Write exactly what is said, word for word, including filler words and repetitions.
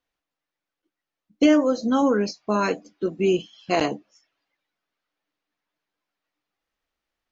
There was no respite to be had.